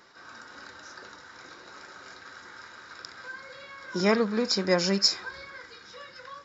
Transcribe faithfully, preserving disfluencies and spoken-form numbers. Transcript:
я люблю тебя жить